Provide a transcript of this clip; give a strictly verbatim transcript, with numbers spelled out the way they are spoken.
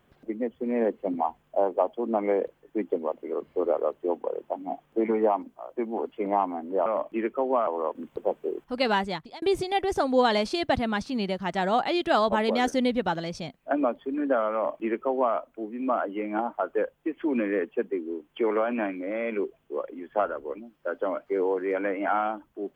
ဒီနေ့ဆွေးနွေးတဲ့အချိန်မှာအဲကထိုးနဲ့လည်းတွေ့ကြပါတယ်လို့ပြောတာတော့ပြောပါတယ်ဒါနဲ့တွေ့လို့ရတွေ့ဖို့အချိန်ရမှန်းရတော့ဒီတစ်ခေါက်ကတော့မပတ်သက်ဘူးဟုတ်ကဲ့ပါဆရာဒီ M B C နဲ့တွေ့ဆုံဖို့ကလည်းရှေ့ဘက်ထဲမှာရှိနေတဲ့ခါကျတော့အဲ့ဒီအတွက်ရောဘာတွေများဆွေးနွေးဖြစ်ပါသလဲရှင်အဲ့မှာဆွေးနွေးတာကတော့ဒီတစ်ခေါက်ကပိုပြီးမှအရင်ကဟာတဲ့ပြစ်စုနေတဲ့အချက်တွေကိုကျော်လွှားနိုင်တယ်လို့သူကယူဆတာပေါ့နော်ဒါကြောင့် A O တွေကလည်းအင်အားပို